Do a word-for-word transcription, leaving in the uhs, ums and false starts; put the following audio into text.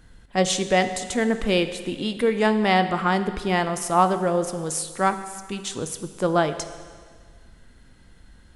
As she bent to turn a page, the eager young man behind the piano saw the rose and was struck speechless with delight.